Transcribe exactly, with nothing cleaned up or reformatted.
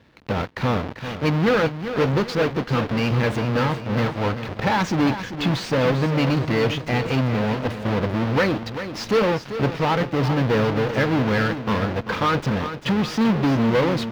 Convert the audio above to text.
dot com. In Europe, it looks like the company has enough network capacity to sell the mini dish at a more affordable rate. Still, the product isn't available everywhere on the continent. To receive the lowest